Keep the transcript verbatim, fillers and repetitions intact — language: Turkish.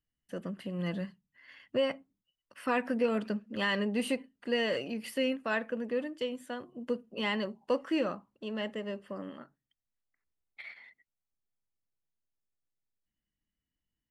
izledim filmleri. Ve farkı gördüm. Yani düşükle yükseğin farkını görünce insan bak- yani bakıyor IMDb puanına.